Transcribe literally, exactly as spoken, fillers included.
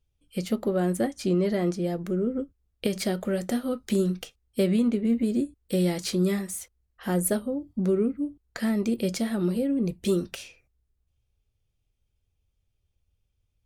Eky'okubanza kiine erangi ya bururu, ekyakurataho pink, ebindi bibiri eya kinyaansi, haazaho bururu kandi eky'aha muheru ni pink.